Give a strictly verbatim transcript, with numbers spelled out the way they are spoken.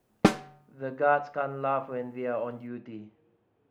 The gods can't laugh when we're on duty.